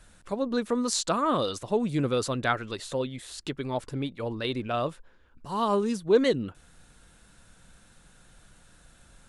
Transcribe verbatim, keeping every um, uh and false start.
Probably from the stars. The whole universe undoubtedly saw you skipping off to meet your lady love. Ah, these women.